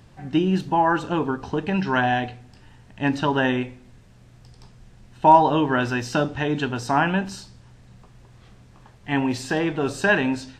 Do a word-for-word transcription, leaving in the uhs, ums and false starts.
these bars over, click and drag until they fall over as a subpage of assignments, and we save those settings,